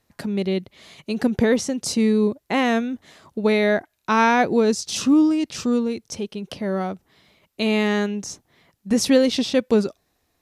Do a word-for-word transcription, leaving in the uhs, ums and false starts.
committed in comparison to M, where I was truly, truly taken care of. And this relationship was